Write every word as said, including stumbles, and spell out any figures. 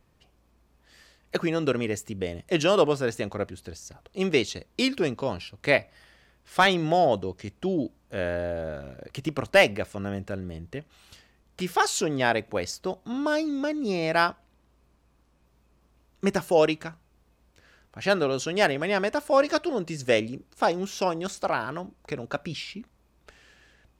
E qui non dormiresti bene. E il giorno dopo saresti ancora più stressato. Invece, il tuo inconscio che fa in modo che tu, eh, che ti protegga fondamentalmente, ti fa sognare questo, ma in maniera metaforica. Facendolo sognare in maniera metaforica, tu non ti svegli, fai un sogno strano che non capisci,